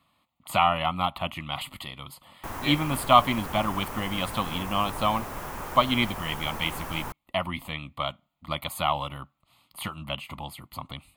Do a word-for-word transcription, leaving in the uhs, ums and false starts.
sorry, I'm not touching mashed potatoes. Yeah. Even the stuffing is better with gravy. I'll still eat it on its own. But you need the gravy on basically everything but like a salad or certain vegetables or something.